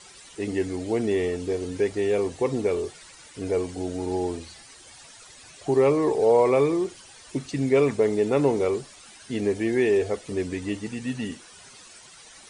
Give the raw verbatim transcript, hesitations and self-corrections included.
e ngel woni e nder mbegeyal godngal ngal googu rose kural oolal puccingal bange nanongal ina rewe hakkunde mbegeji ɗiɗi ɗi